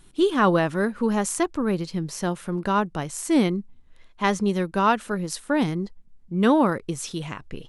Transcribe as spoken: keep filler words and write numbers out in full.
He, however, who has separated himself from God by sin, has neither God for his friend, nor is he happy.